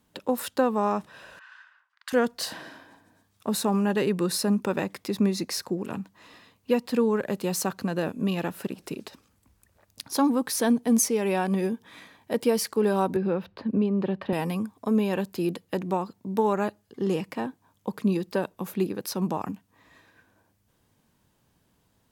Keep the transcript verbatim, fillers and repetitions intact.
Ofta var trött och somnade i bussen på väg till musikskolan. Jag tror att jag saknade mera fritid. Som vuxen inser jag nu att jag skulle ha behövt mindre träning och mera tid att bara leka och njuta av livet som barn.